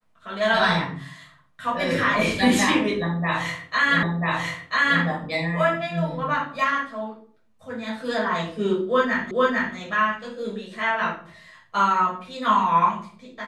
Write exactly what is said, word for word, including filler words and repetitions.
เขาเรียกอะไรอ่ะเขาเออเป็นใครในลำดับชีวิตลำดับอ่าลำดับอ่าลำดับยากอ้วนไม่อืมรู้ว่าแบบญาติเขาคนเนี้ยคืออะไรคืออ้วนอ่ะในบ้านก็คือมีแค่แบบเอ่อพี่น้องที่